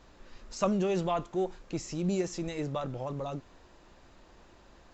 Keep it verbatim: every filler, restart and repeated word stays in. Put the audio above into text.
समझो इस बात को कि सीबीएसई ने इस बार बहुत बड़ा